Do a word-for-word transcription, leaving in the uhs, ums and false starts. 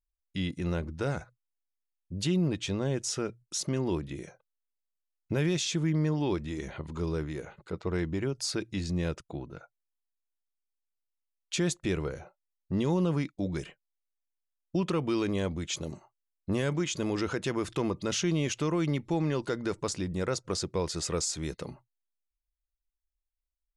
И иногда день начинается с мелодии. Навязчивой мелодии в голове, которая берется из ниоткуда. Часть первая. Неоновый угорь. Утро было необычным. Необычным уже хотя бы в том отношении, что Рой не помнил, когда в последний раз просыпался с рассветом.